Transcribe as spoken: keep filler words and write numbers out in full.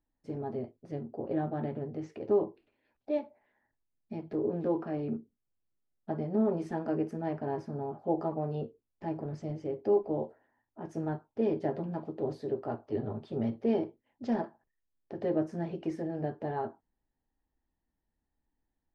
ぜんまで全部こう選ばれるんですけど、で、えっと、運動会までのに、さんかげつまえからその放課後に体育の先生とこう集まって、じゃあどんなことをするかっていうのを決めて、じゃあ例えば綱引きするんだったら